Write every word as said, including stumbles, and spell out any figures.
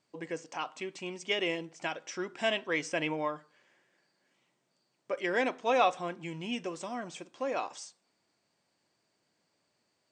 because the top two teams get in. It's not a true pennant race anymore. But you're in a playoff hunt. You need those arms for the playoffs.